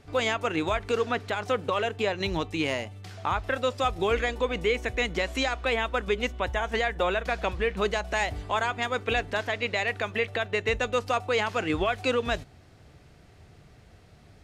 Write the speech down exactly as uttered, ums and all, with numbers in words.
आपको यहाँ पर रिवॉर्ड के रूप में चार सौ डॉलर की अर्निंग होती है। आफ्टर दोस्तों आप गोल्ड रैंक को भी देख सकते हैं। जैसे ही आपका यहाँ पर बिजनेस पचास हजार डॉलर का कंप्लीट हो जाता है और आप यहाँ पर प्लस दस आईडी डायरेक्ट कंप्लीट कर देते हैं, तब दोस्तों आपको यहाँ पर रिवॉर्ड के रूप में